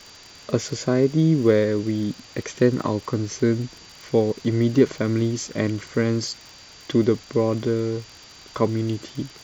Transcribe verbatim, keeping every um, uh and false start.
A society where we extend our concern for immediate families and friends to the broader community